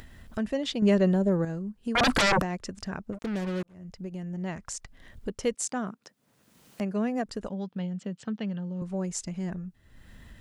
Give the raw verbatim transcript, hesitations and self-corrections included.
On finishing yet another row, he would have gone back to the top of the meadow again to begin the next, but Tit stopped, and going up to the old man said something in a low voice to him.